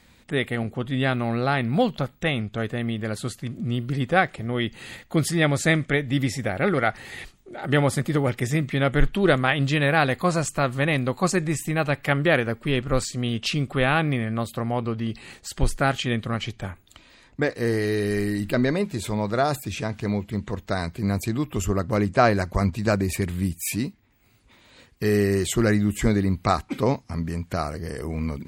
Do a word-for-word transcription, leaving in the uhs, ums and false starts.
che è un quotidiano online molto attento ai temi della sostenibilità che noi consigliamo sempre di visitare. Allora, abbiamo sentito qualche esempio in apertura, ma in generale cosa sta avvenendo? Cosa è destinato a cambiare da qui ai prossimi cinque anni nel nostro modo di spostarci dentro una città? Beh, eh, i cambiamenti sono drastici e anche molto importanti, innanzitutto sulla qualità e la quantità dei servizi, eh, sulla riduzione dell'impatto ambientale, che è uno